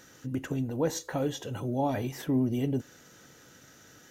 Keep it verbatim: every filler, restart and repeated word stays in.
between the west coast and Hawaii through the end of